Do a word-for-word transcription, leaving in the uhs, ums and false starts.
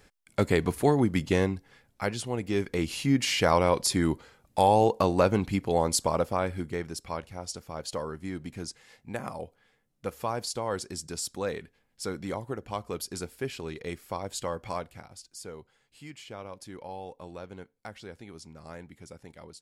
Okay, before we begin, I just want to give a huge shout out to all eleven people on Spotify who gave this podcast a five-star review, because now the five stars is displayed. So The Awkward Apocalypse is officially a five-star podcast. So huge shout out to all eleven, actually I think it was nine, because I think I was